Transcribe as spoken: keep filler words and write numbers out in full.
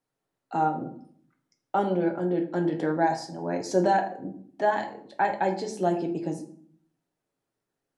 um, under under under duress in a way. So that that I, I just like it because